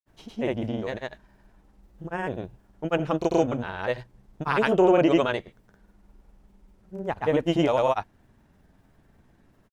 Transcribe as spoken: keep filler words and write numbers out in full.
ขี้เด็กดีๆเนี่ยแม่งมันทำตัวมันหนาเลยหมาทำตัวมันดีกว่ามันอีกอยากเรียกพี่เขาว่า